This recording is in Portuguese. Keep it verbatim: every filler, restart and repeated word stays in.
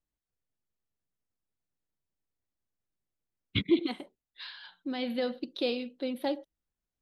Mas eu fiquei pensativa.